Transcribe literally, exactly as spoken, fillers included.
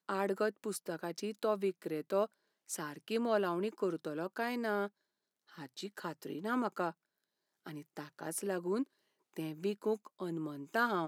आडगत पुस्तकाची तो विक्रेतो सारकी मोलावणी करतलो काय ना हाची खात्री ना म्हाका, आनी ताकाच लागून तें विकूंक अनमनतां हांव.